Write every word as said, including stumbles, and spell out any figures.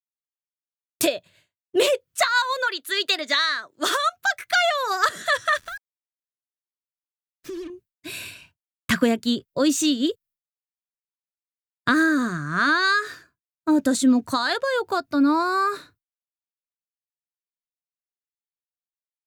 ってめっちゃ青のりついてるじゃん。わんぱくかよたこ焼きおいしい？ああ、私も買えばよかったな。